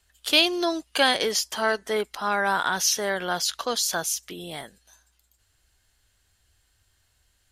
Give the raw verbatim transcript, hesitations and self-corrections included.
Que nunca es tarde para hacer las cosas bien.